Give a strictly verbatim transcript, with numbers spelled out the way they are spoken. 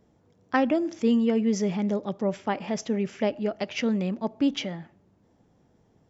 I don't think your user handle or profile has to reflect your actual name or picture.